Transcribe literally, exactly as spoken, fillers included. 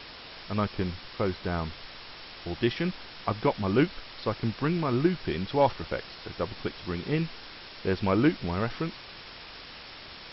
and I can close down Audition. I've got my loop, so I can bring my loop into After Effects. So double click to bring it in. There's my loop, my reference.